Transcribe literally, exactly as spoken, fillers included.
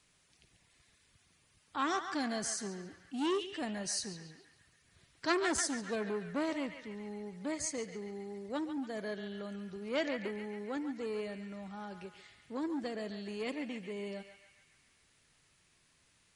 ಆ ಕನಸು ಈ ಕನಸು ಕನಸುಗಳು ಬೆರೆತು ಬೆಸೆದು ಒಂದರಲ್ಲೊಂದು ಎರಡು ಒಂದೇ ಅನ್ನೋ ಹಾಗೆ ಒಂದರಲ್ಲಿ ಎರಡಿದೆ